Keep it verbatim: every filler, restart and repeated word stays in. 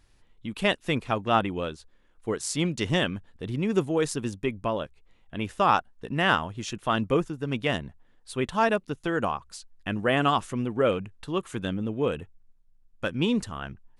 You can't think how glad he was, for it seemed to him that he knew the voice of his big bullock, and he thought that now he should find both of them again, so he tied up the third ox, and ran off from the road to look for them in the wood. But meantime,